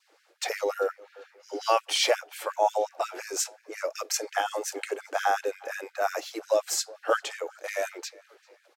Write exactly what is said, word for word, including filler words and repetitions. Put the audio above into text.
Taylor loved Shep for all of his, you know, ups and downs and good and bad, and, and uh, he loves her too. And